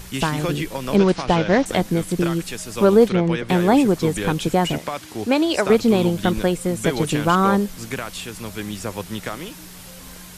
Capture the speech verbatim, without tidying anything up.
society in which diverse ethnicities, religions, and languages come together, many originating from places such as Iran,